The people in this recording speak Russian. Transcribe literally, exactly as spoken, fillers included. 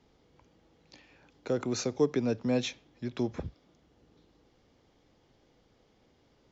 как высоко пинать мяч ютуб